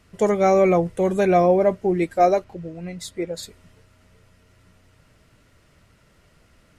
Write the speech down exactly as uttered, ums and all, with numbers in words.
otorgado al autor de la obra publicada como una inspiración.